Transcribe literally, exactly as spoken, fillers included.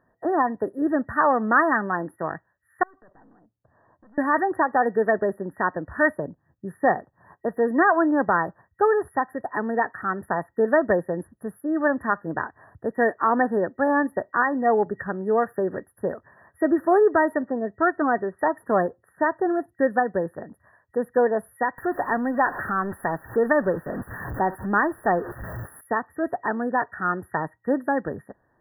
and they even power my online store, Shop with Emily. If you haven't checked out a Good Vibrations shop in person, you should. If there's not one nearby, go to sexwithemily.com slash good vibrations to see what I'm talking about. They carry all my favorite brands that I know will become your favorites too. So before you buy something as personal as a sex toy, check in with Good Vibrations. Just go to sexwithemily.com slash good vibrations. That's my site, sexwithemily.com slash good vibrations.